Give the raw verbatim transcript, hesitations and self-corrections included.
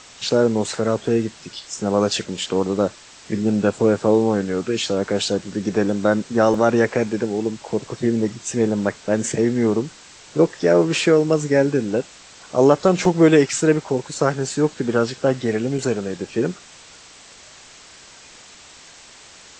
İşte Nosferatu'ya gittik. Sinemada çıkmıştı. Orada da William Dafoe falan oynuyordu. İşte arkadaşlar dedi gidelim. Ben yalvar yakar dedim. Oğlum korku filmine gitmeyelim bak ben sevmiyorum. Yok ya bir şey olmaz gel dediler. Allah'tan çok böyle ekstra bir korku sahnesi yoktu. Birazcık daha gerilim üzerineydi film.